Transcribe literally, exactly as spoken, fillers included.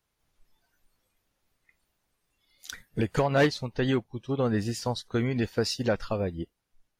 Les cornailles sont taillées au couteau dans des essences communes et faciles à travailler.